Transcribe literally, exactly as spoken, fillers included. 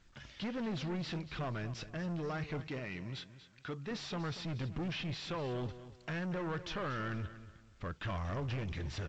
Given his recent comments and lack of games, could this summer see Debuchy sold and a return for Carl Jenkinson?